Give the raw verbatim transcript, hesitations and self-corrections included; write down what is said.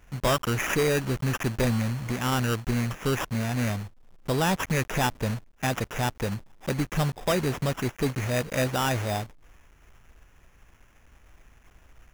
Barker shared with Mister Bingham the honor of being first man in. The Latchmere captain, as a captain, had become quite as much a figurehead as I had.